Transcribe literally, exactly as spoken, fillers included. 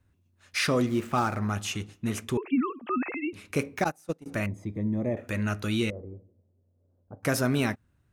Sciogli i farmaci nel tuo ridotto neri. Che cazzo ti pensi che il mio rap è nato ieri? A casa mia